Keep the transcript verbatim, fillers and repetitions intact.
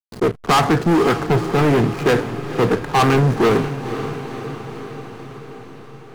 the property or custodianship for the common good.